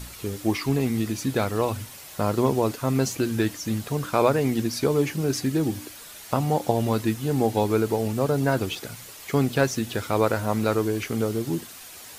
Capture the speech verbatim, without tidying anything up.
که قشون انگلیسی در راه. مردم والتهم مثل لگزینگتون خبر انگلیسی‌ها بهشون رسیده بود، اما آمادگی مقابله با اونا رو نداشتن، چون کسی که خبر حمله رو بهشون داده بود